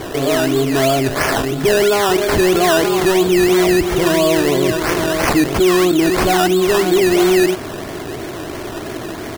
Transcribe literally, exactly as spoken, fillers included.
من دلت را جمعی تو ستون چندمی